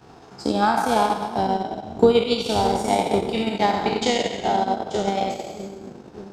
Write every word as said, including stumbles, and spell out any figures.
सो so, यहाँ से आप आ, कोई भी इस हवाले से डॉक्यूमेंट आप पिक्चर जो है